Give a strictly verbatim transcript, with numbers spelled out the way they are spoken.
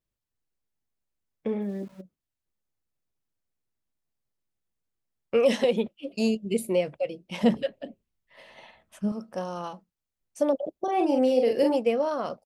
うん。いいんですね、やっぱり。そうか。その前に見える海では